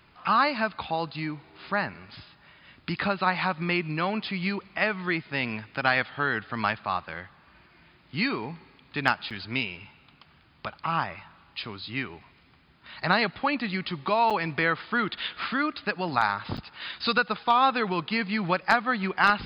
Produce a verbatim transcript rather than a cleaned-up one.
I have called you friends, because I have made known to you everything that I have heard from my Father. You did not choose me, but I chose you. And I appointed you to go and bear fruit, fruit that will last, so that the Father will give you whatever you ask